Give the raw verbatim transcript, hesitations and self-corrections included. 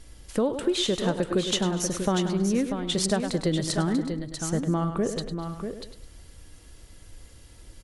"Thought we should have a good chance of finding you just after dinner time," said Margaret.